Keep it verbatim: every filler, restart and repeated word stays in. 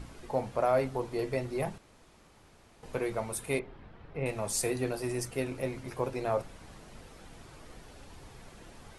compraba y volvía y vendía, pero digamos que, eh, no sé, yo no sé si es que el, el- el coordinador